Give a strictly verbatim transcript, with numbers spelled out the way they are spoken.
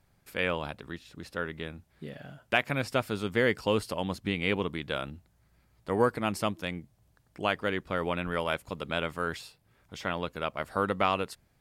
fail, I had to re- restart again. Yeah. That kind of stuff is very close to almost being able to be done. They're working on something like Ready Player One in real life called the Metaverse. I was trying to look it up. I've heard about it.